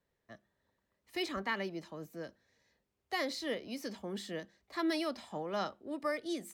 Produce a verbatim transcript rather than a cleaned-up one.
非常大的一笔投资。但是与此同时，他们又投了 Uber Eats